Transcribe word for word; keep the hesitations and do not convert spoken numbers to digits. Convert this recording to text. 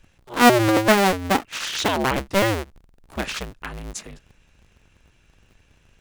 "Oh, well, what shall I do?" questioned Addington.